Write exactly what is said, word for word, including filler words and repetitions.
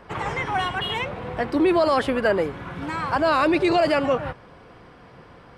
তুমি বলো অসুবিধা নেই না, আমি কি করে জানবো?